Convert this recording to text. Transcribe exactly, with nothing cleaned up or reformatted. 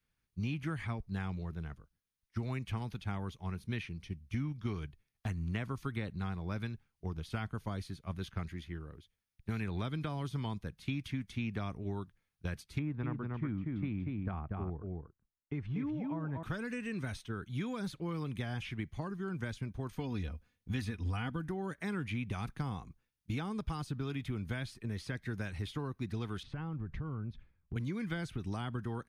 need your help now more than ever. Join Tunnel to Towers on its mission to do good and never forget nine eleven or the sacrifices of this country's heroes. Donate eleven dollars a month at T two T dot org. That's T, the number, the number two, two, T dot org. If you, if you are an accredited investor, U S oil and gas should be part of your investment portfolio. Visit Labrador Energy dot com. Beyond the possibility to invest in a sector that historically delivers sound returns, when you invest with Labrador